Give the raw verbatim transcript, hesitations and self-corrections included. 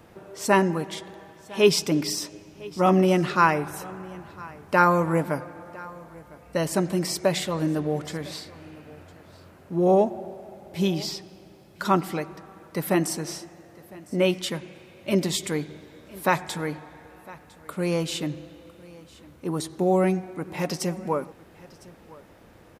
Sandwich, Hastings, Romney and Hythe, Dower River. There's something special in the waters. War, peace, conflict, defenses, nature, industry, factory, creation. It was boring, repetitive work.